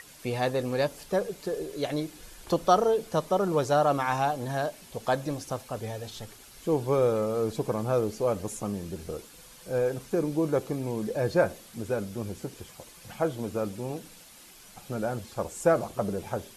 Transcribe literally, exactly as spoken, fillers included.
في هذا الملف يعني تضطر تضطر الوزارة معها أنها تقدم الصفقة بهذا الشكل؟ شوف شكرا، هذا السؤال بالصميم بالفعل. أه نختار نقول لك أنه الآجال مازال بدونها ست أشهر، الحج مازال بدونه احنا الآن في الشهر السابع قبل الحج،